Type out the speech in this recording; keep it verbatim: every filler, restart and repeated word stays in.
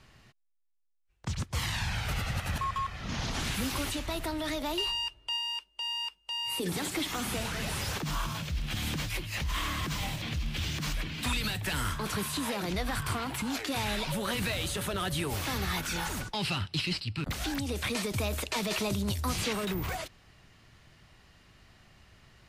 Vous ne comptiez pas éteindre le réveil? C'est bien ce que je pensais. Tous les matins, entre six heures et neuf heures trente, Mickaël vous réveille sur Fun Radio. Fun Radio. Enfin, il fait ce qu'il peut. Fini les prises de tête avec la ligne anti-relou.